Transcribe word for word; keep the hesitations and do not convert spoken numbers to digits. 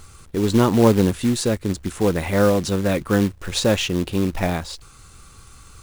It was not more than a few seconds before the heralds of that grim procession came past.